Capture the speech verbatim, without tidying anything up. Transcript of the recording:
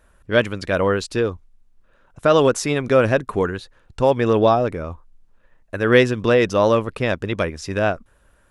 Your regiment's got orders, too. A fellow what seen him go to headquarters told me a little while ago. And they're raising blades all over camp. Anybody can see that.